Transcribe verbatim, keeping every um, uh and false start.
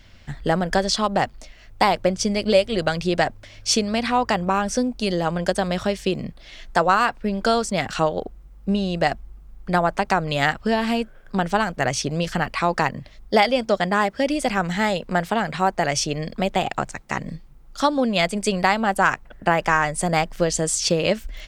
แล้วมันก็จะชอบแบบแตกเป็นชิ้นเล็กๆหรือบางทีแบบชิ้นไม่เท่ากันบ้างซึ่งกินแล้วมันก็จะไม่ค่อยฟินแต่ว่า Pringles เนี่ยเขามีแบบนวัตกรรมเนี้ยเพื่อให้มันฝรั่งแต่ละชิ้นมีขนาดเท่ากันและเรียงตัวกันได้เพื่อที่จะทำให้มันฝรั่งทอดแต่ละชิ้นไม่แตกออกจากกันข้อมูลเนี้ยจริงๆได้มาจากรายการ Snack versus Chef